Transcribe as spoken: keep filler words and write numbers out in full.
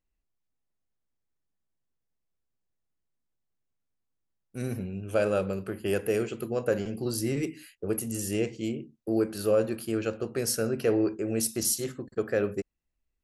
Uhum, vai lá, mano, porque até eu já tô com vontade. Inclusive, eu vou te dizer aqui o episódio que eu já tô pensando que é o- é um específico que eu quero ver.